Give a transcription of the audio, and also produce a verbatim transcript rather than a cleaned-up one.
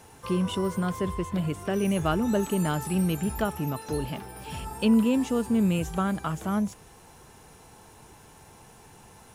Game shows न सिर्फ इसमें हिस्सा लेने वालों बल्कि नाजरीन में भी काफ़ी मकबूल हैं। इन गेम शोज़ में मेज़बान आसान